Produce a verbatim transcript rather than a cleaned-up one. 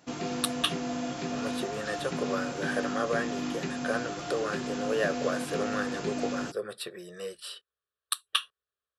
Omu kibiina ky'okubanza harimu abaana ikaina kandi muto wangye niwe yakwatsire omwanya gw'okubanza omu kibiina eki.